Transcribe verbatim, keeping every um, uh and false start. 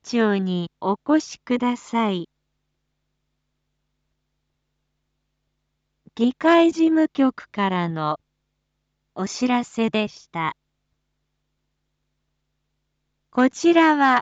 町にお越しください。議会事務局からのお知らせでした。こちらは